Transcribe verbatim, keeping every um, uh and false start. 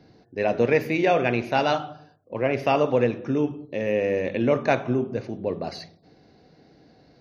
de la Torrecilla, organizada, organizado por el club, eh, el Lorca Club de Fútbol Base.